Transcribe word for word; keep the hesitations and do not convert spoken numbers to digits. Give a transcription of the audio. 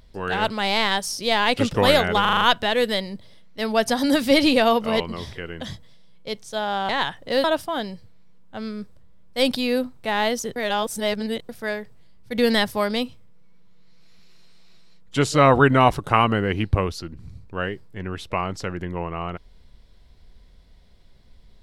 out my ass. Yeah, I can Just play a lot better than, than what's on the video. But oh, no kidding. It's, uh, yeah, it was a lot of fun. Um, thank you, guys, for, for, for doing that for me. Just uh, reading off a comment that he posted, right, in response to everything going on.